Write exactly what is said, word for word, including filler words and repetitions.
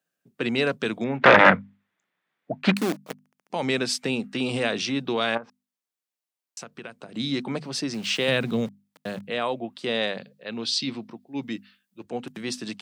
Primeira pergunta é: o que, que o Palmeiras tem, tem reagido a essa pirataria? Como é que vocês enxergam? É, é algo que é, é nocivo para o clube do ponto de vista de que